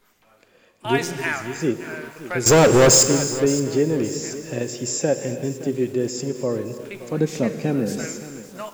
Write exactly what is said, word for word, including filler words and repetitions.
Visit. Hazard was seen playing generalist as he sat and interviewed the Singaporean for the club cameras.